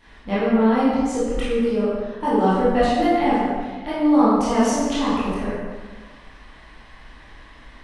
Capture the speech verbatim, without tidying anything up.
Never mind, said Petruchio. I love her better than ever, and long to have some chat with her.